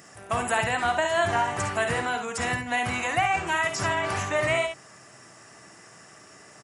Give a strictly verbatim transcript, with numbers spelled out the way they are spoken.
Und seid immer bereit, hört immer gut hin, wenn die Gelegenheit scheint. Wir leben